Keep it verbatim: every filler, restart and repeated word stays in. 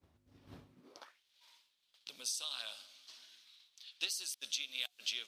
The Messiah. This is the genealogy of